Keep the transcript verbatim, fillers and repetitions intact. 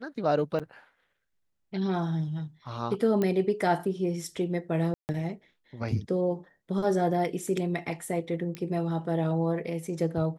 ना दीवारों पर। हाँ हाँ हाँ। हाँ। ये तो मैंने भी काफी हिस्ट्री में पढ़ा हुआ है। वही। तो बहुत ज्यादा इसीलिए मैं एक्साइटेड हूँ कि मैं वहां पर आऊँ और ऐसी जगहों